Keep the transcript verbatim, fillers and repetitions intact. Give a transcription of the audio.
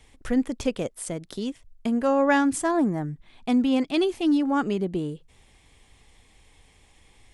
"Print the tickets," said Keith, "and go around selling them, and be in anything you want me to be."